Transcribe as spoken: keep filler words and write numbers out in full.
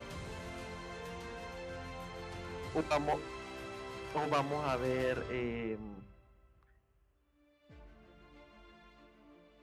O vamos, o vamos a ver... Eh,